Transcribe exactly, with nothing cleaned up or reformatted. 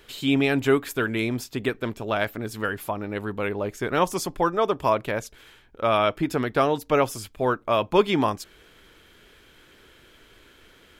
He-Man jokes, their names, to get them to laugh, and it's very fun, and everybody likes it. And I also support another podcast, uh, Pizza McDonald's, but I also support uh, Boogie Monster.